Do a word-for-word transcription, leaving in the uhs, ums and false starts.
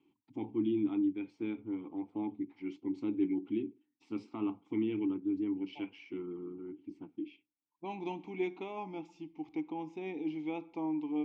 trampoline, anniversaire, heu, enfant, quelque chose comme ça, des mots-clés. Ça sera la première ou la deuxième recherche, heu, qui s'affiche. Donc, dans tous les cas, merci pour tes conseils et je vais attendre